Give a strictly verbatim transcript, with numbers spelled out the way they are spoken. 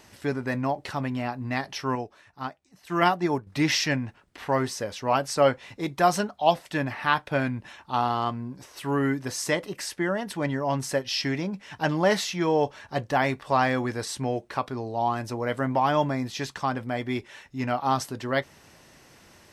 feel that they're not coming out natural uh, throughout the audition process, right? So it doesn't often happen um, through the set experience when you're on set shooting, unless you're a day player with a small couple of lines or whatever. And by all means, just kind of maybe, you know, ask the director,